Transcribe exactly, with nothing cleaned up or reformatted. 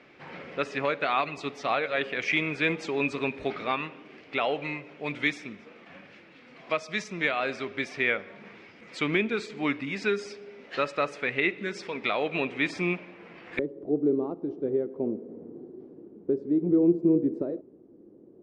dass Sie heute Abend so zahlreich erschienen sind zu unserem Programm Glauben und Wissen. Was wissen wir also bisher? Zumindest wohl dieses, dass das Verhältnis von Glauben und Wissen recht problematisch daherkommt, weswegen wir uns nun die Zeit